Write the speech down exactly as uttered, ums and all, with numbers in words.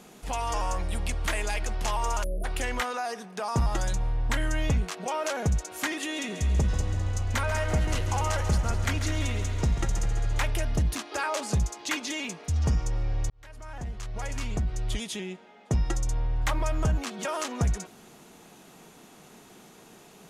Palm, you get paid like a pawn. I came up like the dawn. Riri, water, Fiji. My life rated R, it's not P G. I kept it two thousand, G G. That's my wifey, Chi Chi. I'm my money young like a